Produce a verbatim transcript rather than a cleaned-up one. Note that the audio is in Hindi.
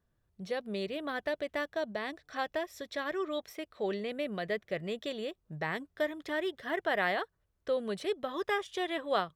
जब मेरे माता पिता का बैंक खाता सुचारू रूप से खोलने में मदद करने के लिए बैंक कर्मचारी घर पर आया तो मुझे बहुत आश्चर्य हुआ।